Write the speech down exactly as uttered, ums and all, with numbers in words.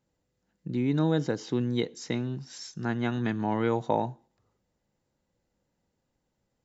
do you know where is Sun Yat Sen Nanyang Memorial Hall